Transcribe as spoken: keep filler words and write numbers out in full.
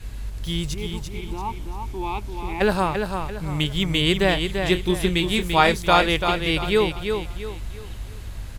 की जे स्वाद शैल हा, मिगी मेद ऐ जे तुस मिगी फाइव स्टार रेटिंग देगेओ।